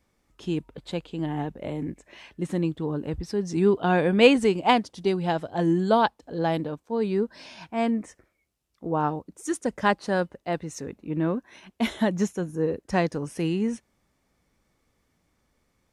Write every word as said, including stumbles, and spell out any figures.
keep checking up and listening to all episodes. You are amazing. And today we have a lot lined up for you. And wow, it's just a catch-up episode, you know, just as the title says.